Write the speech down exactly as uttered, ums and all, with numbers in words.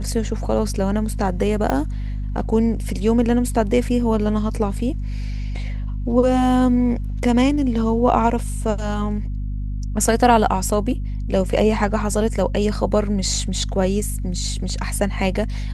نفسي واشوف خلاص لو انا مستعدية بقى اكون في اليوم اللي انا مستعدية فيه هو اللي انا هطلع فيه. وكمان اللي هو اعرف آم، اسيطر على اعصابي لو في اي حاجة حصلت، لو اي خبر مش مش كويس، مش مش احسن حاجة،